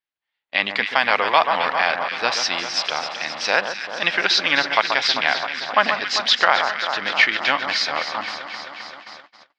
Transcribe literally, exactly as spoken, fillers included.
And you can find out a lot more at the seeds dot n z. And if you're listening in a podcasting app, why not hit subscribe to make sure you don't miss out on